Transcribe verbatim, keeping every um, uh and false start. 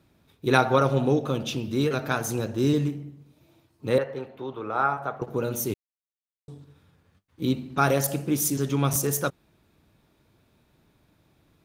Ele agora arrumou o cantinho dele, a casinha dele, né? Tem tudo lá, tá procurando serviço. E parece que precisa de uma cesta.